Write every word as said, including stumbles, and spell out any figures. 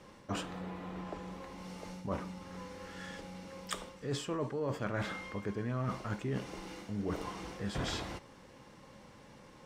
Bueno, eso lo puedo cerrar porque tenía aquí un hueco. Eso es.